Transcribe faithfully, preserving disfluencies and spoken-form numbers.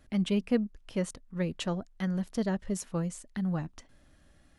And Jacob kissed Rachel, and lifted up his voice, and wept.